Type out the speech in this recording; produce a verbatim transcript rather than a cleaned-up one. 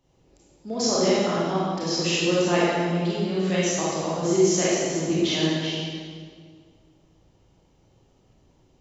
Most of them are not the sociable type and making new friends of the opposite sex is a big challenge